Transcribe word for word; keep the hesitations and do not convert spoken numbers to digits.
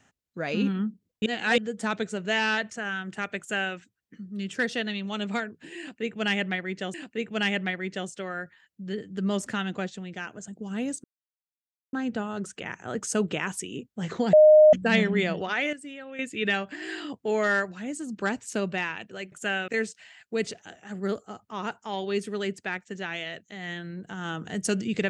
right? Mm-hmm. Yeah, I the topics of that, um, topics of nutrition. I mean, one of our, I think when I had my retail, I think when I had my retail store, the, the most common question we got was like, why is my dog's ga- like so gassy? Like, why diarrhea? Why is he always, you know, or why is his breath so bad? Like, so there's, which uh, re- uh, always relates back to diet. And, um, and so you could have